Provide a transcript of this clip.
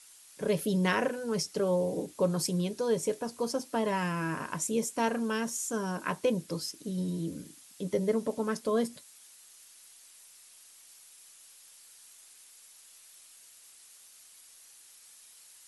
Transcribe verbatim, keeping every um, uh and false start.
refinar nuestro conocimiento de ciertas cosas para así estar más uh, atentos y entender un poco más todo esto.